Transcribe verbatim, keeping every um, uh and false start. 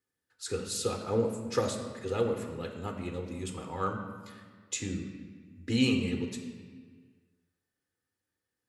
It's gonna suck. I went from, trust me, because I went from like not being able to use my arm to being able to